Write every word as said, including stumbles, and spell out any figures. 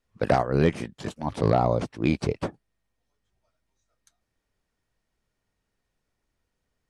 but our religion does not allow us to eat it.